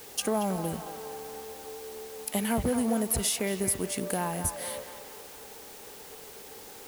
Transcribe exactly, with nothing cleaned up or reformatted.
strongly. And I really wanted to share this with you guys.